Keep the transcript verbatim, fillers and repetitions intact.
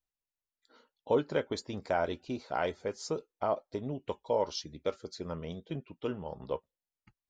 Oltre a questi incarichi, Heifetz ha tenuto corsi di perfezionamento in tutto il mondo.